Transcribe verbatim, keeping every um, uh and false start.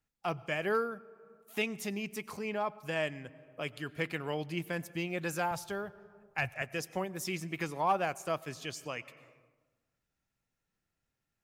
a better thing to need to clean up than like your pick and roll defense being a disaster at, at this point in the season? Because a lot of that stuff is just like